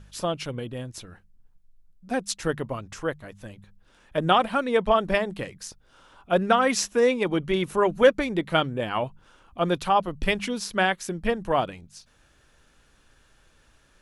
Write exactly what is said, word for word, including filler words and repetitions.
Sancho made answer, "That's trick upon trick, I think, and not honey upon pancakes. A nice thing it would be for a whipping to come now, on the top of pinchers, smacks, and pin proddings."